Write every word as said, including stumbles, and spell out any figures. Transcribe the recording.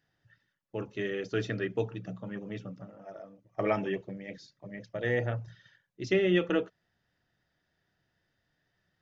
porque estoy siendo hipócrita conmigo mismo, ¿no? Hablando yo con mi ex, con mi expareja. Y sí, yo creo que